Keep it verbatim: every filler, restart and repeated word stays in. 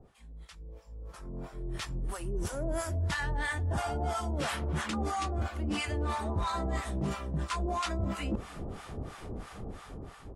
为了爱 oh, I wanna be the one I wanna be